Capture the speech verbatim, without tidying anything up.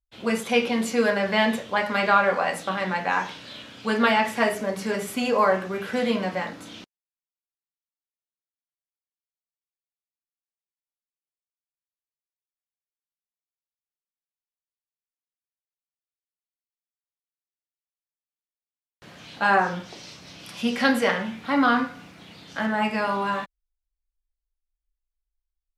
was taken to an event like my daughter was behind my back with my ex-husband to a Sea Org recruiting event. Um, he comes in, hi Mom, and I go, uh,